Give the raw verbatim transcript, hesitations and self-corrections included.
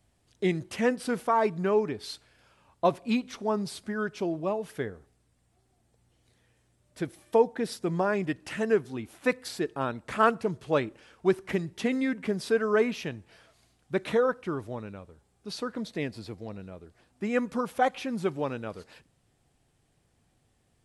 intensified notice of each one's spiritual welfare, to focus the mind attentively, fix it on, contemplate with continued consideration the character of one another, the circumstances of one another, the imperfections of one another.